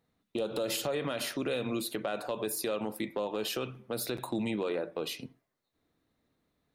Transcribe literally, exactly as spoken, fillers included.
یادداشت‌های مشهور امروز که بعدها بسیار مفید واقع شد مثل کومی باید باشیم.